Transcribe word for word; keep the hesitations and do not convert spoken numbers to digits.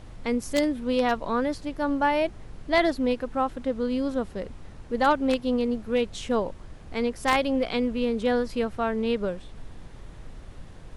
And since we have honestly come by it, let us make a profitable use of it, without making any great show, and exciting the envy and jealousy of our neighbors.